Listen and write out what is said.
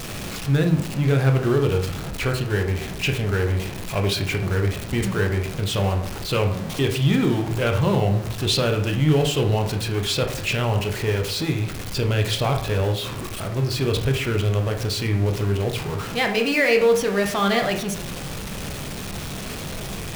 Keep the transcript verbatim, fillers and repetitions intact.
And then you gotta have a derivative. Turkey gravy, chicken gravy, obviously chicken gravy, beef gravy, and so on. So if you, at home, decided that you also wanted to accept the challenge of K F C to make stocktails, I'd love to see those pictures, and I'd like to see what the results were. Yeah, maybe you're able to riff on it, like he's